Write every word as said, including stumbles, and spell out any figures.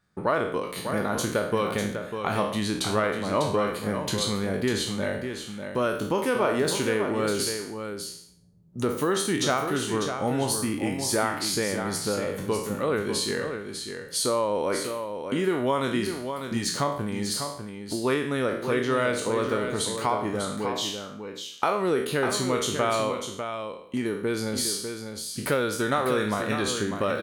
write a book. Write and I took that book and, and book I helped use it to write my own book and took some of the ideas from there. But the book I bought yesterday was... The first three the chapters first three were chapters almost were the almost exact, the exact same as the, the book from earlier this year. Earlier this year. So like, so, like either one of these one of these companies, companies blatantly like plagiarized or let the other person copy them, which, them, which I don't really care, don't too, really much care about too much about either business, either business because they're not because really in my industry, really my but.